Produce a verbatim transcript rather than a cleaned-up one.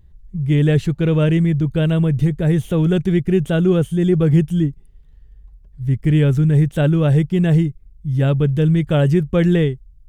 गेल्या शुक्रवारी मी दुकानामध्ये काही सवलत विक्री चालू असलेली बघितली. विक्री अजूनही चालू आहे की नाही याबद्दल मी काळजीत पडलेय.